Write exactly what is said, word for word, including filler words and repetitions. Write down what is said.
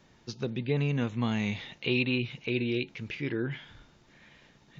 This is the beginning of my eighty eighty-eight computer.